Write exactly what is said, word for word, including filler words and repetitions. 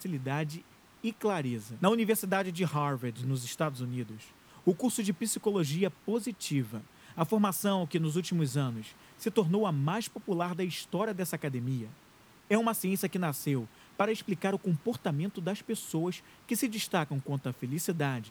facilidade e clareza. Na Universidade de Harvard, nos Estados Unidos, o curso de Psicologia Positiva, a formação que nos últimos anos se tornou a mais popular da história dessa academia, é uma ciência que nasceu para explicar o comportamento das pessoas que se destacam quanto à felicidade,